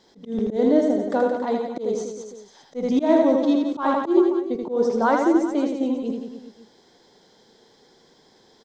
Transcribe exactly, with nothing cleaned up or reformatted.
do learners and code eight tests. The D A will keep fighting because license testing, if